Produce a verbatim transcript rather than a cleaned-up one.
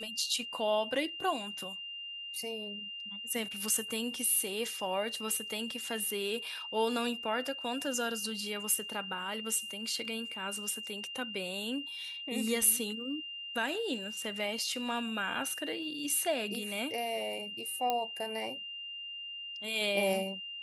simplesmente te cobra e pronto. sim, Por exemplo, você tem que ser forte, você tem que fazer, ou não importa quantas horas do dia você trabalha, você tem que chegar em casa, você tem que estar bem, e uhum. assim vai indo. Você veste uma máscara e, e E, segue, f- né? é, e foca, né? É. É.